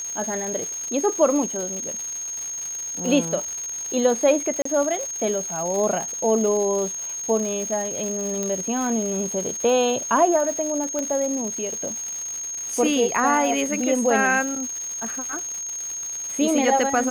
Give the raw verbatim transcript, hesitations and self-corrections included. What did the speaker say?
a San Andrés. Y eso por mucho, dos millones. Mm. Listo. Y los seis que te sobren, te los ahorras o los pones a, en una inversión, en un C D T. Ay, ahora tengo una cuenta de Nu, ¿cierto? Porque sí, ay, dicen que están... Bueno. Ajá. Sí, y si yo te paso